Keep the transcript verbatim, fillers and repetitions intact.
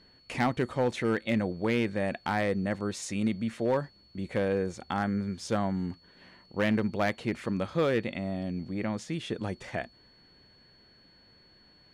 counterculture in a way that I had never seen it before, because I'm some random black kid from the hood and we don't see shit like that.